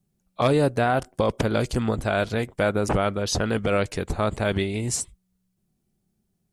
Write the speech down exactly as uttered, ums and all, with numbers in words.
آیا درد با پلاک متحرک بعد از برداشتن براکتها طبیعی است؟